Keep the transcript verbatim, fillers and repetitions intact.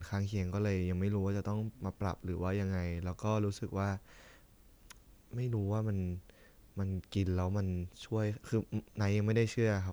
ข้างเคียงก็เลยยังไม่รู้ว่าจะต้องมาปรับหรือว่ายังไงแล้วก็รู้สึกว่าไม่รู้ว่ามันมันกินแล้วมันช่วยคือไนท์ยังไม่ได้เชื่อครับ